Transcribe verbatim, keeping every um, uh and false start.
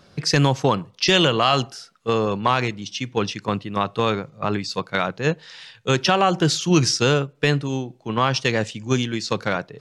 Xenofon, celălalt uh, mare discipol și continuator al lui Socrate, uh, cealaltă sursă pentru cunoașterea figurii lui Socrate.